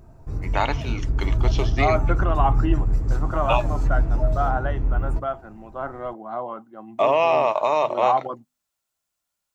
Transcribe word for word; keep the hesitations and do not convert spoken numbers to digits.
انت عارف ال- القصص دي اه انت. الفكرة العقيمة الفكرة اه العقيمة بتاعت أنا بقى هلاقي بنات بقى في المدرج وهقعد جنبهم اه اه اه والعبط